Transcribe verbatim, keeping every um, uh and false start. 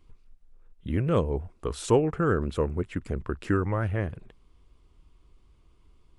You know the sole terms on which you can procure my hand.